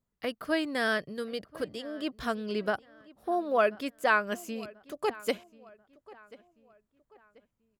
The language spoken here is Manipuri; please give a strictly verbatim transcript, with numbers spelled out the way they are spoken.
ꯑꯩꯈꯣꯏꯅ ꯅꯨꯃꯤꯠ ꯈꯨꯗꯤꯡꯒꯤ ꯐꯪꯂꯤꯕ ꯍꯣꯝꯋꯔꯛꯀꯤ ꯆꯥꯡ ꯑꯁꯤ ꯇꯨꯀꯠꯆꯩ꯫